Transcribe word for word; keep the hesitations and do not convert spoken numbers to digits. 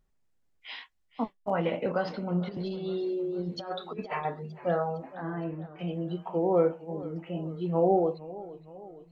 Olha, eu gosto muito de, de autocuidado, então, ai, um creme de corpo, um creme de rosto,